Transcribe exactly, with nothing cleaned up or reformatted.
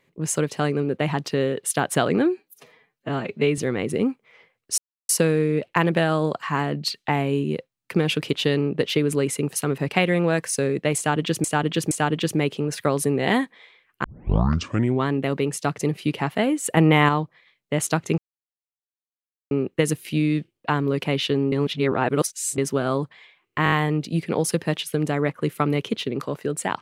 was sort of telling them that they had to start selling them. They're like, these are amazing. So Annabelle had a commercial kitchen that she was leasing for some of her catering work. So they started just started just started just making the scrolls in there. Um, twenty-one, they were being stocked in a few cafes, and now they're stocked in. There's a few um, locations near arrival as well, and you can also purchase them directly from their kitchen in Caulfield South.